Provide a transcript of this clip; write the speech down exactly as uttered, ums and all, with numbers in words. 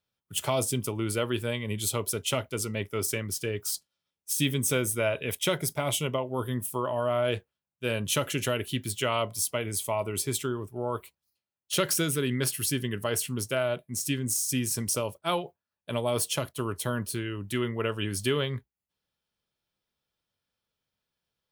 which caused him to lose everything, and he just hopes that Chuck doesn't make those same mistakes. Steven says that if Chuck is passionate about working for R I, then Chuck should try to keep his job despite his father's history with Rourke. Chuck says that he missed receiving advice from his dad, and Steven sees himself out and allows Chuck to return to doing whatever he was doing.